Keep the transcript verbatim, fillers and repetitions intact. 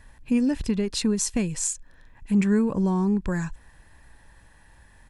He lifted it to his face and drew a long breath.